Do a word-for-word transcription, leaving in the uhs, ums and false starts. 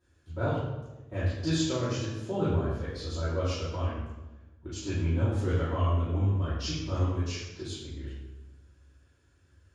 about, and discharged it full in my face as I rushed upon him, which did me no further harm than wound my cheek bone, which disfigured.